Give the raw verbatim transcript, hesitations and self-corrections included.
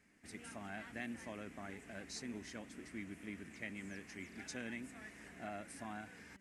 Fire, then followed by uh, single shots, which we would believe were the Kenyan military returning uh, fire.